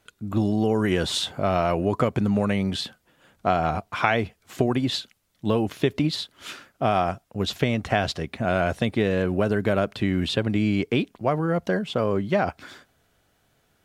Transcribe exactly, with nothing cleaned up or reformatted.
glorious. Uh, woke up in the mornings, uh, high forties, low fifties. Uh, was fantastic. Uh, I think uh, weather got up to seventy-eight while we were up there. So, yeah.